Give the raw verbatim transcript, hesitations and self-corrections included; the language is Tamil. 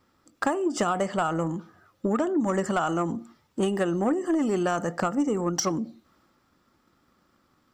கை ஜாடைகளாலும் உடல் மொழிகளாலும் எங்கள் மொழிகளில் இல்லாத கவிதை ஒன்றும்